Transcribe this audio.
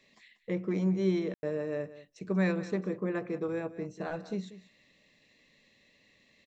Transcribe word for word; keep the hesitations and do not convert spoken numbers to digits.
E quindi, eh, siccome ero sempre quella che doveva pensarci